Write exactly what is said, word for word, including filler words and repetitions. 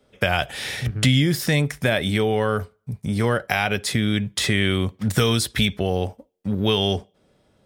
that. Mm-hmm. Do you think that your your attitude to those people will